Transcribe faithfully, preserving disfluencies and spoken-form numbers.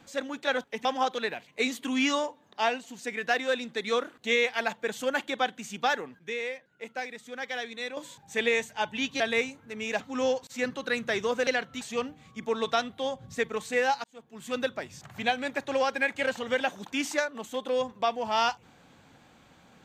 Ser muy claro, vamos a tolerar. He instruido al subsecretario del Interior que a las personas que participaron de esta agresión a carabineros se les aplique la ley de migración ciento treinta y dos de la articulación y por lo tanto se proceda a su expulsión del país. Finalmente esto lo va a tener que resolver la justicia. Nosotros vamos a